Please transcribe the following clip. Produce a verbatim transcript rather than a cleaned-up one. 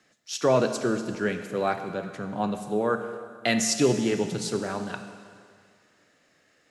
straw that stirs the drink, for lack of a better term, on the floor and still be able to surround that.